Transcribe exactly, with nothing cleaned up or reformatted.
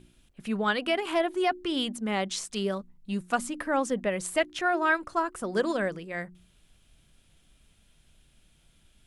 If you want to get ahead of the upbeads, Madge Steele, you fussy curls had better set your alarm clocks a little earlier.